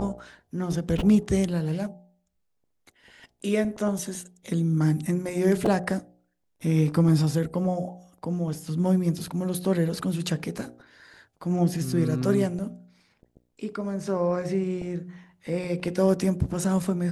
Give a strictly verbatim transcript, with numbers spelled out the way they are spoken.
no se permite, la, la, la. Y entonces el man en medio de flaca eh, comenzó a hacer como, como estos movimientos como los toreros con su chaqueta, como si estuviera Mm, toreando, y comenzó a decir eh, que todo tiempo pasado fue mejor.